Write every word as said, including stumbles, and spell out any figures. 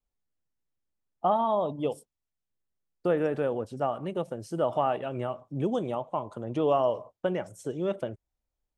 哦，有，对对对，我知道那个粉丝的话，要你要如果你要换，可能就要分两次，因为粉